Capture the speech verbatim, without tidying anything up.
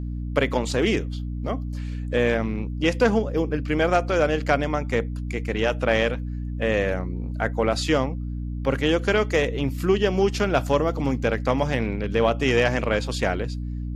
preconcebidos, ¿no? Eh, y esto es un, un, el primer dato de Daniel Kahneman que, que quería traer eh, a colación, porque yo creo que influye mucho en la forma como interactuamos en el debate de ideas en redes sociales,